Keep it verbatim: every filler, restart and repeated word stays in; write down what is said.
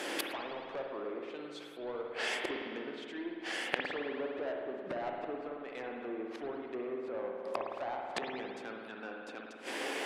final preparations for his ministry. And so we looked at his baptism and the forty days of, of fasting and, temp- and then temptation.